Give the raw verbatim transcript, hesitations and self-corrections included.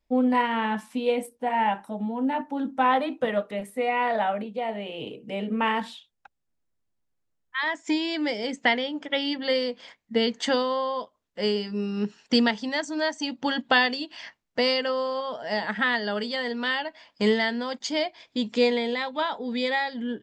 una fiesta como una pool party, pero que sea a la orilla de, del mar. Ah, sí, me, estaría increíble. De hecho, em, ¿te imaginas una así pool party, pero, eh, ajá, a la orilla del mar en la noche y que en el agua hubiera lu-